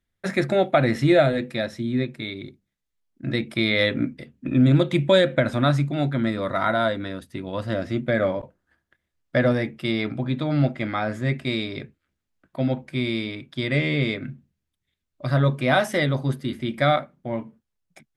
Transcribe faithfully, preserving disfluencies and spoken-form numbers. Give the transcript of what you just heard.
Es que es como parecida, de que así, de que, de que eh, el mismo tipo de persona así como que medio rara y medio hostigosa y así, pero, pero de que un poquito como que más de que, como que quiere, o sea, lo que hace lo justifica